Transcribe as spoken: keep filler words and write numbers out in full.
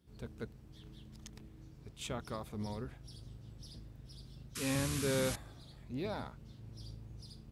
Took the, the chuck off the motor. And uh, yeah,